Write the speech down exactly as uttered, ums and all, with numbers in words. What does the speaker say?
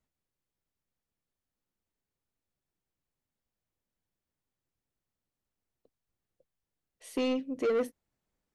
Sí, tienes